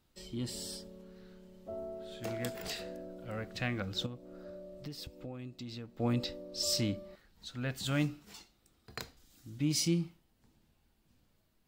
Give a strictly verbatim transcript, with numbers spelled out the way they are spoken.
Yes, so you'll get a rectangle. So this point is your point C. So let's join B C